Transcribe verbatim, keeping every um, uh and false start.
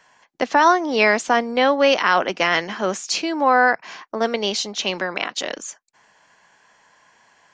The following year saw No Way Out again host two more Elimination Chamber matches.